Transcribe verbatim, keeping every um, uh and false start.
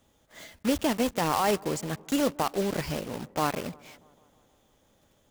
Mikä vetää aikuisena kilpaurheilun pariin?